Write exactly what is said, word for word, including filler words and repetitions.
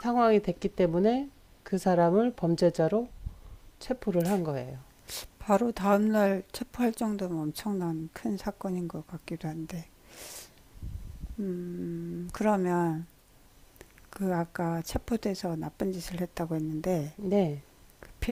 상황이 됐기 때문에 그 사람을 범죄자로 체포를 한 거예요. 바로 다음날 체포할 정도면 엄청난 큰 사건인 것 같기도 한데 음, 그러면 그 아까 체포돼서 나쁜 짓을 했다고 했는데 네. 그